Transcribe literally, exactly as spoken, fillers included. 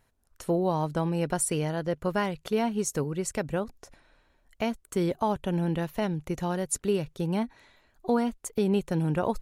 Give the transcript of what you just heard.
Två av dem är baserade på verkliga historiska brott, ett i artonhundrafemtiotalets Blekinge och ett i nittonhundraåttio